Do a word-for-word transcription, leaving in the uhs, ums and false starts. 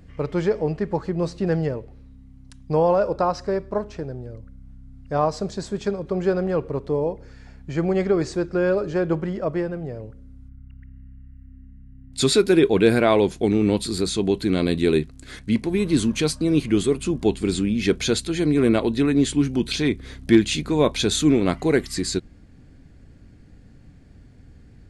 protože on ty pochybnosti neměl. No ale otázka je, proč je neměl. Já jsem přesvědčen o tom, že je neměl proto, že mu někdo vysvětlil, že je dobrý, aby je neměl. Co se tedy odehrálo v onu noc ze soboty na neděli? Výpovědi zúčastněných dozorců potvrzují, že přestože měli na oddělení službu tři Pilčíkova přesunu na korekci se